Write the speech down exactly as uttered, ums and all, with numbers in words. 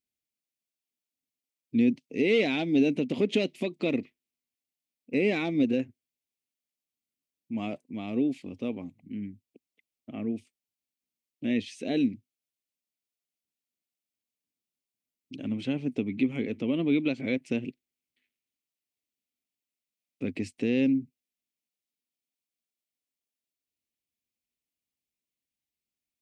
نيوت ايه يا عم ده، انت بتاخدش وقت تفكر؟ ايه يا عم ده؟ مع... معروفة طبعا. مم. معروف. ماشي اسألني. انا مش عارف انت بتجيب حاجة، طب انا بجيب لك حاجات سهلة. باكستان.